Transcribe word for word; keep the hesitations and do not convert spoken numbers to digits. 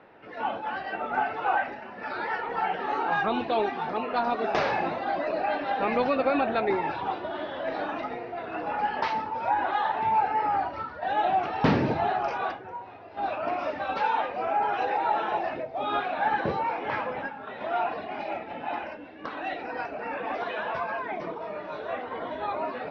हम तो हम कहाँ कुछ हम लोगों को कोई मतलब नहीं है।